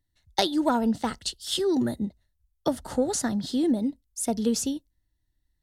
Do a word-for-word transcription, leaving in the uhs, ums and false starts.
Uh, you are in fact human." "Of course I'm human," said Lucy.